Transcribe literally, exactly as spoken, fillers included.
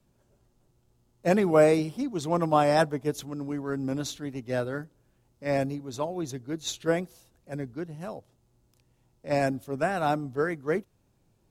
Anyway, he was one of my advocates when we were in ministry together, and he was always a good strength and a good help. And for that, I'm very grateful.